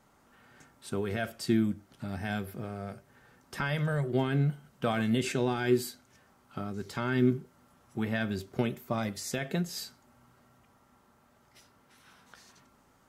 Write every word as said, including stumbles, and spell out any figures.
So we have to uh, have uh, timer one dot initialize. Uh, the time we have is zero point five seconds.